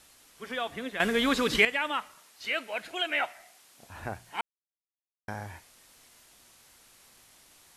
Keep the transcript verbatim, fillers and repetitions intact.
不是要评选那个优秀企业家吗？结果出来没有？啊？哎。